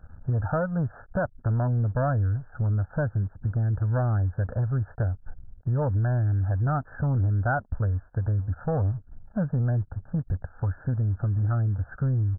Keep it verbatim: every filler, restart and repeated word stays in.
He had hardly stepped among the briars when the pheasants began to rise at every step. The old man had not shown him that place the day before, as he meant to keep it for shooting from behind the screen.